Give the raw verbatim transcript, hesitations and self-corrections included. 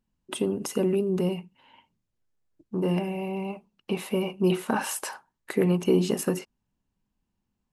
d'une- c'est l'une des, des effets néfastes que l'intelligence artificielle